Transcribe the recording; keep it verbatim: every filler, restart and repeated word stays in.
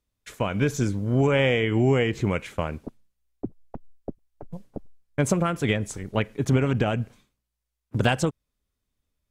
fun. This is way, way too much fun. And sometimes, again, it's like, it's a bit of a dud, but that's okay.